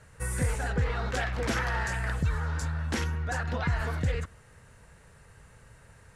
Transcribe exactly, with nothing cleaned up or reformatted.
Battle ass, battle ass,